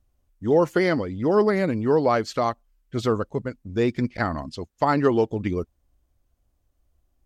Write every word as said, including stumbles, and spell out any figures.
Your family, your land, and your livestock deserve equipment they can count on. So find your local dealer.